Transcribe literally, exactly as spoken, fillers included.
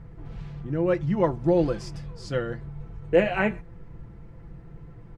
You know what? You are rollist, sir. That I.